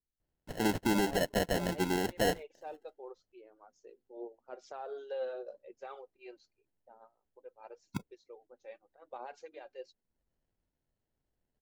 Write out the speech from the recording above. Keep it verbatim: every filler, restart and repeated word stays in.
मैंने एक साल का कोर्स किया है वहाँ से। वो हर साल एग्जाम होती है उसकी, जहाँ पूरे भारत से छब्बीस लोगों का चयन होता है, बाहर से भी आते हैं।